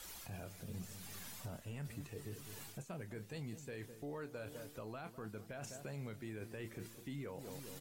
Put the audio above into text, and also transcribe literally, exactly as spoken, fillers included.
have been uh, amputated. That's not a good thing. You'd say for the, the leper, the best thing would be that they could feel